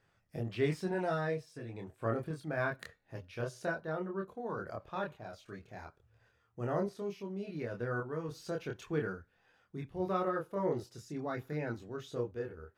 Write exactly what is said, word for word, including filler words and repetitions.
And Jason and I, sitting in front of his Mac, had just sat down to record a podcast recap, when on social media there arose such a twitter. We pulled out our phones to see why fans were so bitter.